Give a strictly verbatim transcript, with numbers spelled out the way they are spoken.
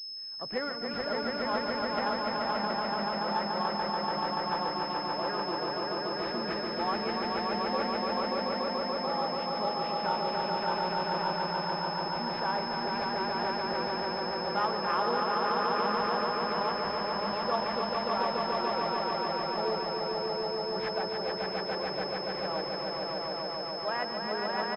Apparently, about an hour, and she also described respectful. So glad to hear that.